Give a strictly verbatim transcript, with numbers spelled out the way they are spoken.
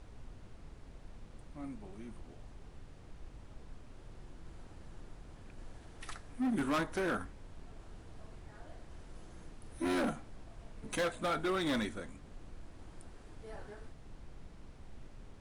Unbelievable. He's right there. Yeah. The cat's not doing anything. Yeah,